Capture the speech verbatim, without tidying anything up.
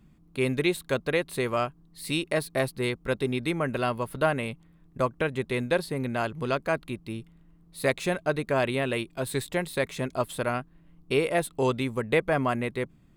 ਕੇਂਦਰੀ ਸਕੱਤਰੇਤ ਸੇਵਾ ਸੀ ਐੱਸ ਐੱਸ ਦੇ ਪ੍ਰਤੀਨਿਧੀ ਮੰਡਲਾਂ ਵਫਦਾਂ ਨੇ ਡਾਕਟਰ ਜਤਿੰਦਰ ਸਿੰਘ ਨਾਲ ਮੁਲਾਕਾਤ ਕੀਤੀ, ਸੈਕਸ਼ਨ ਅਧਿਕਾਰੀਆਂ ਲਈ ਅਸਿਸਟੈਂਟ ਸੈਕਸ਼ਨ ਅਫ਼ਸਰਾਂ ਏ ਐੱਸ ਓ ਦੀ ਵੱਡੇ ਪੈਮਾਨੇ ਤੇ